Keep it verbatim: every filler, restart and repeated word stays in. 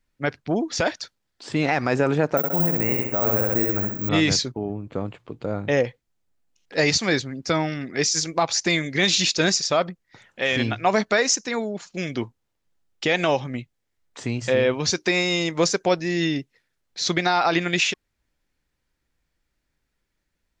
Map Pool, certo? Sim, é, mas ela já tá com remédio e tal, já teve na, na Isso, Deadpool, então, tipo, tá. é. É isso mesmo. Então, esses mapas que têm grandes distâncias, sabe? É, na Sim, na Overpass você tem o fundo, que é enorme. sim, É, sim. você tem, você pode subir na- ali no lixeiro